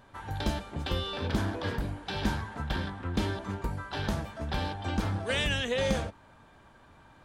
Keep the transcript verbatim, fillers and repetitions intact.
Ran ahead.